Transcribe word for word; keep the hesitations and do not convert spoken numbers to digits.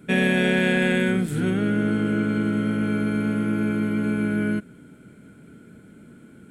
ever.